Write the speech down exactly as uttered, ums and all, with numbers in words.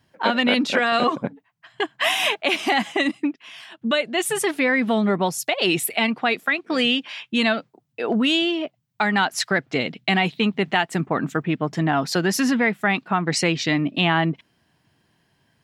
of an intro. and, but this is a very vulnerable space. And quite frankly, you know, we are not scripted. And I think that that's important for people to know. So this is a very frank conversation. And